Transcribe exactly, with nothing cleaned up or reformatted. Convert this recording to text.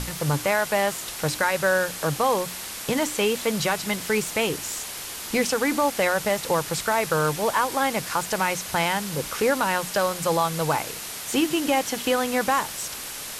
from a therapist, prescriber, or both in a safe and judgment-free space. Your Cerebral therapist or prescriber will outline a customized plan with clear milestones along the way, so you can get to feeling your best.